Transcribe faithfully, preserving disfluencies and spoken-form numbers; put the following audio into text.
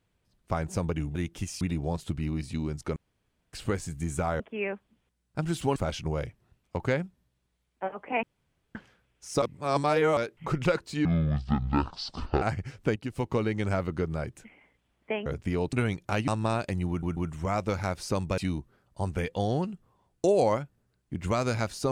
find somebody who really kisses, really wants to be with you and is going to express his desire. Thank you. I'm just one fashion way. Okay? Okay. So, uh, Maya, good luck to you. Who's the next guy? Thank you for calling and have a good night. Thanks. The old wondering, are you mama and you would, would, would rather have somebody you on their own, or you'd rather have somebody